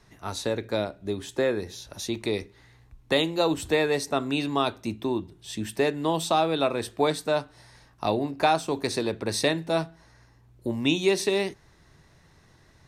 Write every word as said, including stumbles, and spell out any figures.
acerca de ustedes. Así que tenga usted esta misma actitud. Si usted no sabe la respuesta a un caso que se le presenta, humíllese